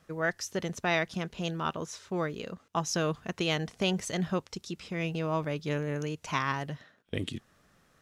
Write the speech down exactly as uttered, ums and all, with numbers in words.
works that inspire campaign models for you. Also, at the end, thanks and hope to keep hearing you all regularly, Tad. Thank you.